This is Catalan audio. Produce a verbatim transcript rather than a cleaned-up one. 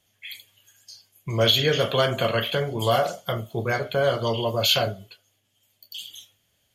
Masia de planta rectangular amb coberta a doble vessant.